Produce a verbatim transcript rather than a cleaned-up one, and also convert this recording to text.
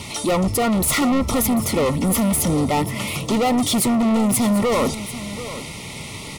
영 점 삼오 퍼센트로 인상했습니다. 이번 기준금리 인상으로